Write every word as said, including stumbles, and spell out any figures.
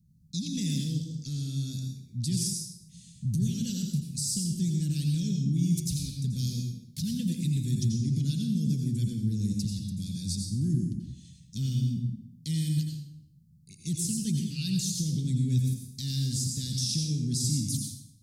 email uh, just brought up something that I know we've talked about kind of individually, but I don't know that we've ever really talked about as a group. Um, and it's something I'm struggling with as that show recedes